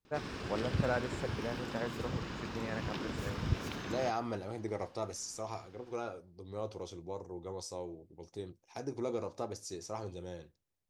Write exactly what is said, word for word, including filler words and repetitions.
ولا انت لا لسه البلان انت عايز تروح وتشوف الدنيا هناك عامله ازاي؟ لا يا عم، الاماكن دي جربتها، بس الصراحه جربت كلها، دمياط وراس البر وجمصه وبلطيم، الحاجات دي كلها جربتها بس صراحه من زمان.